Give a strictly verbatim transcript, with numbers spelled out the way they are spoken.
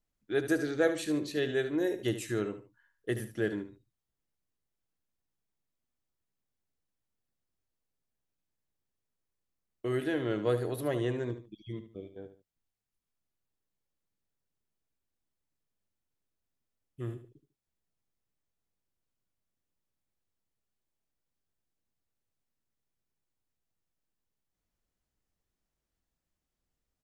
Red Dead Redemption şeylerini geçiyorum. Editlerini. Öyle mi? Bak o zaman yeniden indireyim böyle. Hı.